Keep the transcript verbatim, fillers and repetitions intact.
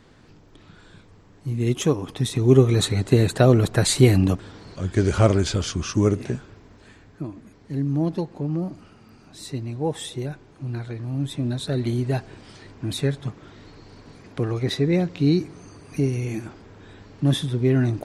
Y de hecho, estoy seguro que la Secretaría de Estado lo está haciendo. Hay que dejarles a su suerte. No, el modo como se negocia una renuncia, una salida, ¿no es cierto? Por lo que se ve aquí, eh, no se tuvieron en